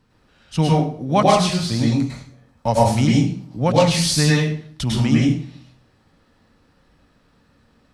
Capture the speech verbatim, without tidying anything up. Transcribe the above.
So, so what, what you think of, of me, what, what you say to me,